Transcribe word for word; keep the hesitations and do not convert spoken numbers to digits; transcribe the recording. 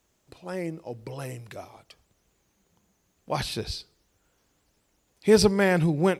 complain or blame God. Watch this. Here's a man who went